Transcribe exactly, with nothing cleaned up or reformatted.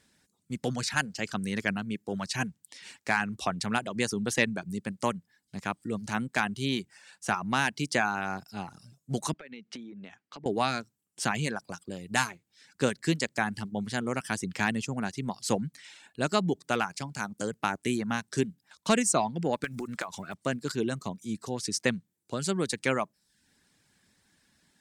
มีโปรโมชั่นใช้คำนี้แล้วกันนะมีโปรโมชั่นการผ่อนชำระดอกเบี้ย ศูนย์เปอร์เซ็นต์ แบบนี้เป็นต้นนะครับรวมทั้งการที่สามารถที่จะบุกเข้าไปในจีนเนี่ยเขาบอกว่าสาเหตุหลักๆเลยได้เกิดขึ้นจากการทำโปรโมชั่นลดราคาสินค้าในช่วงเวลาที่เหมาะสมแล้วก็บุกตลาดช่องทาง Third Party มากขึ้นข้อที่สองก็บอกว่าเป็นบุญเก่าของ Apple ก็คือเรื่องของ Ecosystem ผลสำรวจจาก Gallup